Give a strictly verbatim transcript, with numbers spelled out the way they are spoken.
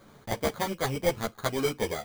একেখন কাঁহীতে ভাত খাবলৈ ক'বা